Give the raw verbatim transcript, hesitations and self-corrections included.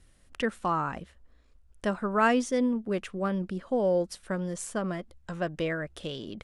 Chapter five. The horizon which one beholds from the summit of a barricade.